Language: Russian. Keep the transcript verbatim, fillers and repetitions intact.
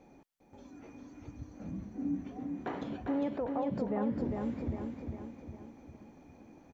Нету, а у тебя?